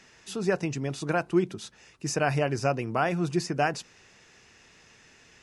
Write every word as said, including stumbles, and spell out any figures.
e atendimentos gratuitos, que será realizada em bairros de cidades